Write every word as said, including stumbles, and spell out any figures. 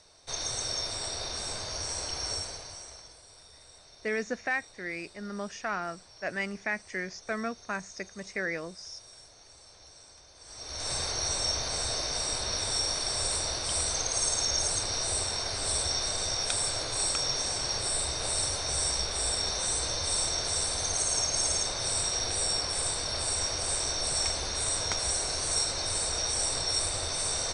There is a factory in the Moshav that manufactures thermoplastic materials.